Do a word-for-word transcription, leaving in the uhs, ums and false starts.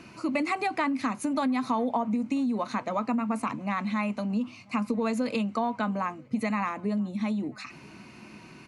คือเป็นท่านเดียวกันค่ะซึ่งตอนนี้เขาออฟดิวตี้อยู่อะค่ะแต่ว่ากำลังประสานงานให้ตรงนี้ทางซูเปอร์ไวเซอร์เองก็กำลังพิจารณาเรื่องนี้ให้อยู่ค่ะ